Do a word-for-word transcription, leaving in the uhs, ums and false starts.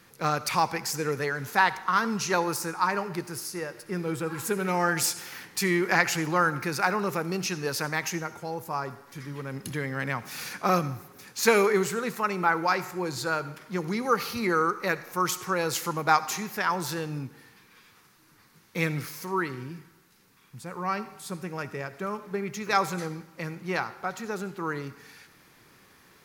uh, topics that are there. In fact, I'm jealous that I don't get to sit in those other seminars to actually learn, because I don't know if I mentioned this, I'm actually not qualified to do what I'm doing right now. Um, so it was really funny. My wife was, um, you know, we were here at First Pres from about two thousand three. Is that right? Something like that. Don't, maybe two thousand and, and yeah, about two thousand three